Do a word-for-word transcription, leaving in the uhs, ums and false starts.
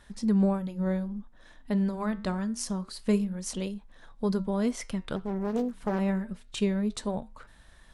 to the morning room, and Nora darned socks vigorously, while the boys kept up a running fire of cheery talk.